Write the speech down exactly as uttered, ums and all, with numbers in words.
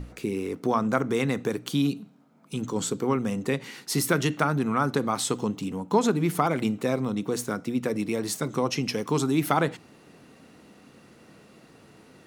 che può andare bene per chi inconsapevolmente si sta gettando in un alto e basso continuo. Cosa devi fare all'interno di questa attività di real estate coaching? Cioè cosa devi fare